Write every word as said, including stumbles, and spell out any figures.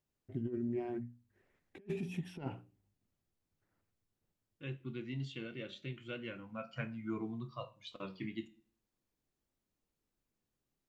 ediyorum yani. Keşke çıksa. Evet, bu dediğiniz şeyler gerçekten güzel yani. Onlar kendi yorumunu katmışlar gibi